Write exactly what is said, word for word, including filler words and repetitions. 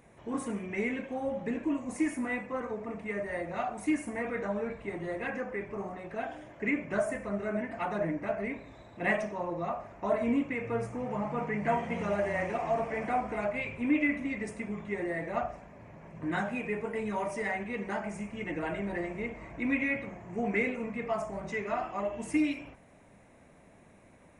उस मेल को बिल्कुल उसी समय पर ओपन किया जाएगा, उसी समय पर डाउनलोड किया जाएगा जब पेपर होने का करीब दस से पंद्रह मिनट, आधा घंटा करीब रह चुका होगा। और इन्हीं पेपर्स को वहां पर प्रिंट आउट निकाला जाएगा और प्रिंट आउट करा के इमीडिएटली डिस्ट्रीब्यूट किया जाएगा। ना कि पेपर कहीं और से आएंगे, ना किसी की निगरानी में रहेंगे, इमीडिएट वो मेल उनके पास पहुंचेगा और उसी